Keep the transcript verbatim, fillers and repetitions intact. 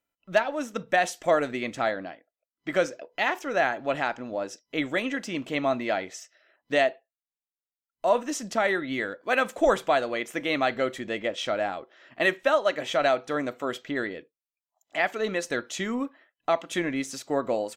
that was the best part of the entire night. Because after that, what happened was a Ranger team came on the ice that, of this entire year, and of course, by the way, it's the game I go to, they get shut out. And it felt like a shutout during the first period. After they missed their two opportunities to score goals,